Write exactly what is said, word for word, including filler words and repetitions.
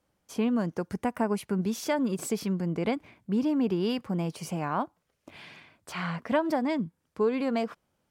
질문 또 부탁하고 싶은 미션 있으신 분들은 미리미리 보내주세요. 자, 그럼 저는 볼륨의